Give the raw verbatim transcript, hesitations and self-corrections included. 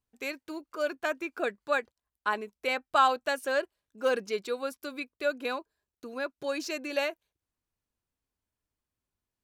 खातीर तूं करता ती खटपट आनी तें पावतासर गरजेच्यो वस्तू विकत्यो घेवंक तुवें पयशे दिले